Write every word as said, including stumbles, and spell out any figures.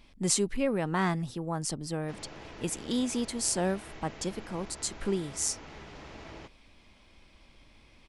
The superior man, he once observed, is easy to serve but difficult to please.